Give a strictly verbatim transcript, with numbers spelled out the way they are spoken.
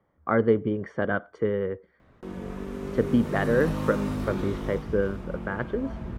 are they being set up to to be better from, from these types of, of matches?